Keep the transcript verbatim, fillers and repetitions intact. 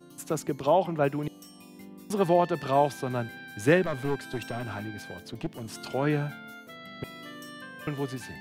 das gebrauchen, weil du nicht unsere Worte brauchst, sondern selber wirkst durch dein heiliges Wort. So gib uns Treue, wo sie sind.